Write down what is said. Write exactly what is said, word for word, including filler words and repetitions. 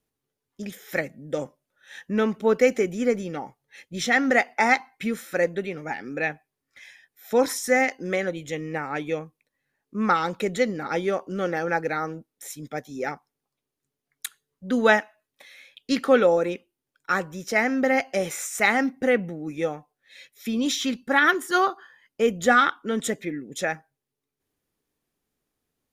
Il freddo. Non potete dire di no. Dicembre è più freddo di novembre, forse meno di gennaio, ma anche gennaio non è una gran simpatia. due. I colori. A dicembre è sempre buio. Finisci il pranzo e già non c'è più luce.